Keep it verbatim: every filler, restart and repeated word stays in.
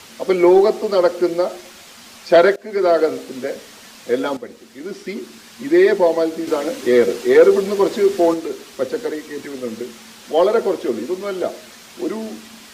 അപ്പൊ ലോകത്ത് നടക്കുന്ന ചരക്ക് ഗതാഗതത്തിന്റെ എല്ലാം പഠിക്കും. ഇത് സി, ഇതേ ഫോർമാലിറ്റീസ് ആണ് എയർ. എയർ ഇവിടുന്ന് കുറച്ച് പോണ്ട് പച്ചക്കറി കയറ്റി വരുന്നുണ്ട്, വളരെ കുറച്ചേ ഉള്ളൂ. ഇതൊന്നുമല്ല, ഒരു